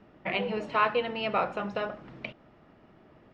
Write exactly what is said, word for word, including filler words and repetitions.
and he was talking to me about some stuff.